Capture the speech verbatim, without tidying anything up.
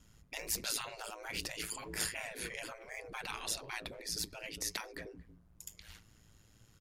Insbesondere möchte ich Frau Krehl für ihre Mühen bei der Ausarbeitung dieses Berichts danken.